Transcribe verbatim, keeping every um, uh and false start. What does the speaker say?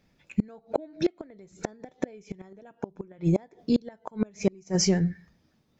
No cumple con el estándar tradicional de la popularidad y la comercialización.